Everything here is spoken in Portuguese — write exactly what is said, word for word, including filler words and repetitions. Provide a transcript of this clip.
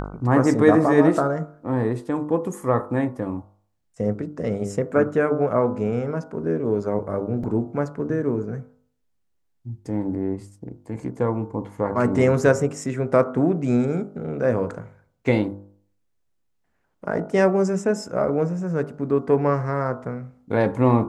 Tipo Mas, assim, tipo, dá eles, pra eles, matar, né? é, eles têm um ponto fraco, né? Então. Sempre tem. E sempre vai ter algum, alguém mais poderoso, al- algum grupo mais poderoso, né? Entendi. Tem que ter algum ponto Mas tem fraquinho. uns assim que se juntar tudinho, não derrota. Quem? Aí tem algumas exceções, algumas exceções, tipo o doutor Manhattan. É, pronto.